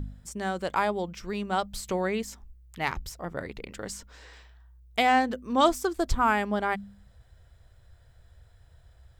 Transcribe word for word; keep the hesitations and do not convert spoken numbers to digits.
know that I will dream up stories. Naps are very dangerous. And most of the time when I